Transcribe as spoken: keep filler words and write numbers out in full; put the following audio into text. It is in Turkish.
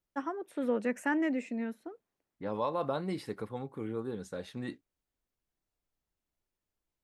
daha mutsuz olacak. Sen ne düşünüyorsun? Ya valla ben de işte kafamı kurcalıyor mesela. Şimdi